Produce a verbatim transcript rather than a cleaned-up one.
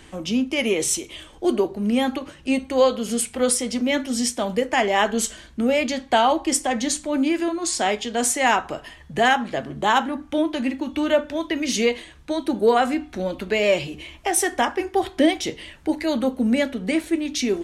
de interesse. O documento e todos os procedimentos estão detalhados no edital que está disponível no site da SEAPA, w w w ponto agricultura ponto m g ponto gov ponto b r. Essa etapa é importante porque o documento definitivo